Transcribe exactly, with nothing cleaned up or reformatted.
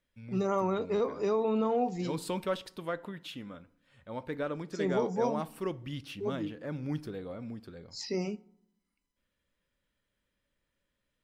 Muito não, eu, bom, eu, eu não ouvi. É um som que eu acho que tu vai curtir, mano. É uma pegada muito Sim, legal. Vou, vou, é um afrobeat, manja. É muito legal, é muito legal. Sim.